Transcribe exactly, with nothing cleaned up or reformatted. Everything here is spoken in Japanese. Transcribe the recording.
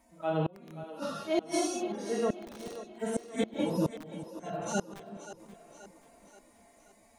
あの